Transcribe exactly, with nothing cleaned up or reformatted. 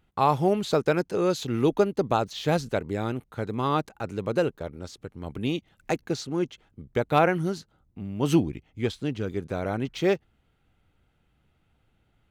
آہوم سلطنت ٲس لوٗکن تہٕ بادشاہس درمِیان خدمات ادلہٕ بدل کرنس پیٹھ مبنی اكہِ قٕسمٕچ بیٚکارن ہٕنٛز موٚزوٗرۍ یۄس نہٕ جٲگیردارانہٕ چھےٚ۔